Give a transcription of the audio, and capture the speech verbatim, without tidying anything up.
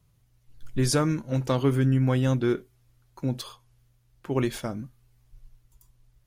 Les hommes ont un revenu moyen de contre pour les femmes.